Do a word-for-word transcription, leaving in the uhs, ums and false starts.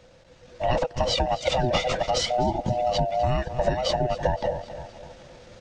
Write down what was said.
L'adaptation à différentes périodes d'enseignement en communication binaire varie selon la date.